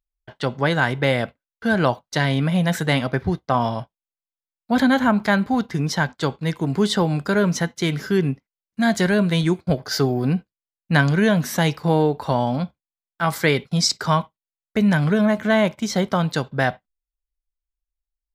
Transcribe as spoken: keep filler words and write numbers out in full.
จบไว้หลายแบบเพื่อหลอกใจไม่ให้นักแสดงเอาไปพูดต่อวัฒนธรรมการพูดถึงฉากจบในกลุ่มผู้ชมก็เริ่มชัดเจนขึ้นน่าจะเริ่มในยุคหกสิบหนังเรื่อง Psycho ของอัลเฟรด ฮิชค็อกเป็นหนังเรื่องแรกๆที่ใช้ตอนจบแบบ